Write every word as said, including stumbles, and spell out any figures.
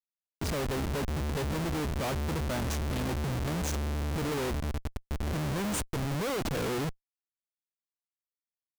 So they, they, they tend to give thought to defense, and they convince, literally, convince the military